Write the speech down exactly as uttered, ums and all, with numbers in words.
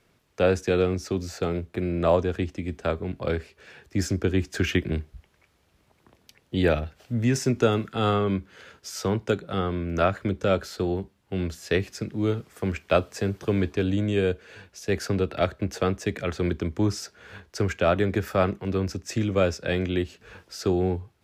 da ist ja dann sozusagen genau der richtige Tag, um euch diesen Bericht zu schicken. Ja, wir sind dann am Sonntag am Nachmittag so um sechzehn Uhr vom Stadtzentrum mit der Linie sechshundertachtundzwanzig, also mit dem Bus, zum Stadion gefahren und unser Ziel war es eigentlich so